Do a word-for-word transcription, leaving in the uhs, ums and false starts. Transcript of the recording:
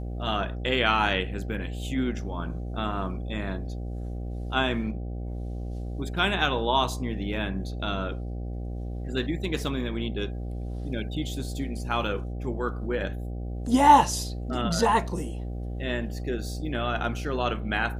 uh, A I has been a huge one, um, and I'm was kind of at a loss near the end because uh, I do think it's something that we need to, you know, teach the students how to, to work with. Yes, uh, exactly. And because, you know, I'm sure a lot of math